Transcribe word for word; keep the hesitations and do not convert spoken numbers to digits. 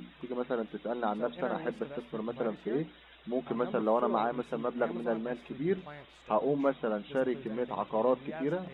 تيجي مثلا تسالني عن نفسي انا احب استثمر مثلا في ايه، ممكن مثلا لو انا معايا مثلا مبلغ من المال كبير هقوم مثلا شاري كميه عقارات كتيره